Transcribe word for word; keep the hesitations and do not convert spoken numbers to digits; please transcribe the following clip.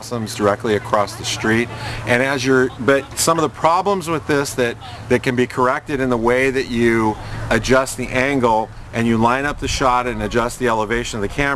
directly across the street, and as you're but some of the problems with this that that can be corrected in the way that you adjust the angle and you line up the shot and adjust the elevation of the camera